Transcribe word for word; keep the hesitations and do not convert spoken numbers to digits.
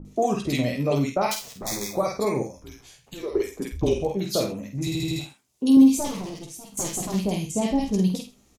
Ultime novità dalle quattro ruote. Dopo il salone di... Il Ministero della Giustizia statunitense ha aperto un'inchiesta